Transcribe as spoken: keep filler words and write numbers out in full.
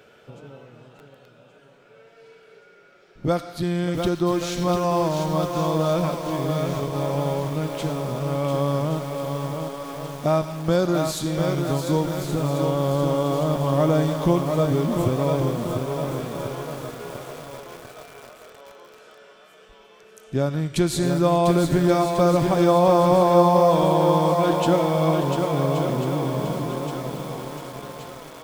وقتی که دشمن آمد نوحدیرانه کرد همه رسید و گفتم علیکم بالفرار، یعنی کسی دال پیغمبر حیا نکرد